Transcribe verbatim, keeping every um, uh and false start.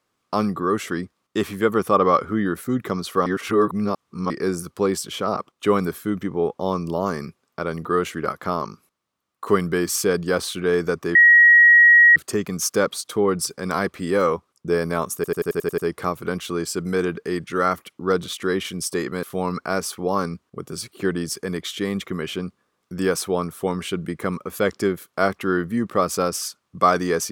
On grocery, if you've ever thought about who your food comes from, you're sure not is the place to shop. Join the food people online at ungrocery dot com. Coinbase said yesterday that they've taken steps towards an I P O. They announced that they, they, they confidentially submitted a draft registration statement form S one with the Securities and Exchange Commission. The S one form should become effective after a review process by the S E C.